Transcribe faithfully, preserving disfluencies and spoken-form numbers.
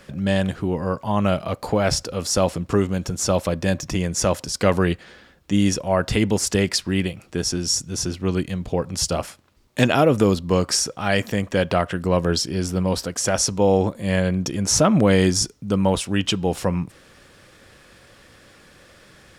men who are on a, a quest of self-improvement and self-identity and self-discovery. These are table stakes reading. This is this is really important stuff. And out of those books, I think that Doctor Glover's is the most accessible and in some ways the most reachable from